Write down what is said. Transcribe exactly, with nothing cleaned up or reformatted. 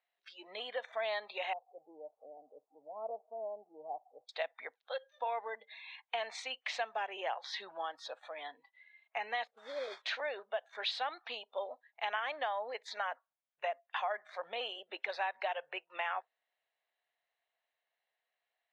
If you need a friend, you have to be a friend. If you want a friend, you have to step your foot forward and seek somebody else who wants a friend. And that's really true, but for some people, and I know it's not that hard for me because I've got a big mouth,